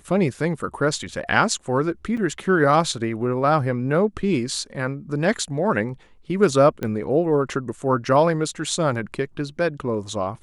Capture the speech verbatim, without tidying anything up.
Funny thing for Cresty to ask for, that Peter's curiosity would allow him no peace, and the next morning he was up in the Old Orchard before jolly Mister Sun had kicked his bedclothes off.